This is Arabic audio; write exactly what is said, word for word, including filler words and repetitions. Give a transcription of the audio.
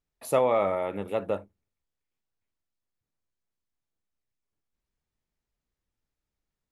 سوا نتغدى.